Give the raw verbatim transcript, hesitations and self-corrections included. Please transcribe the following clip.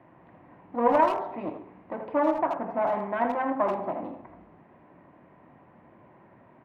Loyang Street, The Kyosak Hotel and Nanyang Polytechnic.